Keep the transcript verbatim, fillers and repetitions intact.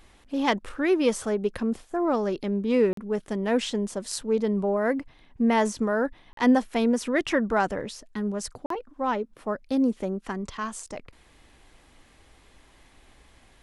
He had previously become thoroughly imbued with the notions of Swedenborg, Mesmer, and the famous Richard brothers, and was quite ripe for anything fantastic.